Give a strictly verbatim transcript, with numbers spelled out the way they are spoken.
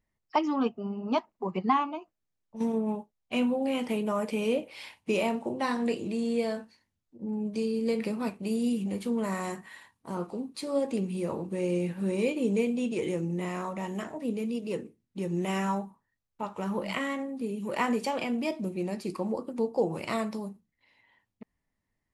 khách du lịch nhất của Việt Nam đấy. Ồ, em cũng nghe thấy nói thế, vì em cũng đang định đi ờ, đi lên kế hoạch đi. Nói chung là ờ, cũng chưa tìm hiểu về Huế thì nên đi địa điểm nào, Đà Nẵng thì nên đi điểm điểm nào, hoặc là Hội An thì Hội An thì chắc là em biết, bởi vì nó chỉ có mỗi cái phố cổ Hội An thôi.